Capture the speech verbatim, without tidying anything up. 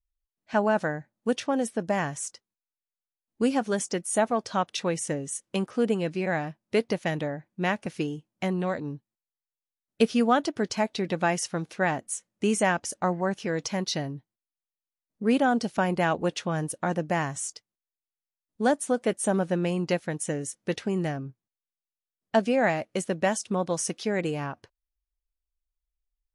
However, which one is the best? We have listed several top choices, including Avira, Bitdefender, McAfee, and Norton. If you want to protect your device from threats, these apps are worth your attention. Read on to find out which ones are the best. Let's look at some of the main differences between them. Avira is the best mobile security app.